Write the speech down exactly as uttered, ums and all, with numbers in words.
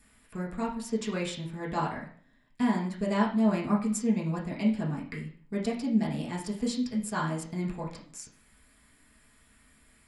for a proper situation for her daughter, and, without knowing or considering what their income might be, rejected many as deficient in size and importance.